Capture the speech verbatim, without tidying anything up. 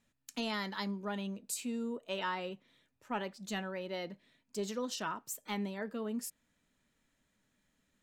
and I'm running two A I product generated digital shops, and they are going